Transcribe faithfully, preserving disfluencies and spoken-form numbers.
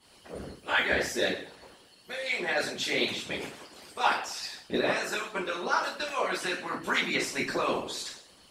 Like I said, fame hasn't changed me, but it has opened a lot of doors that were previously closed.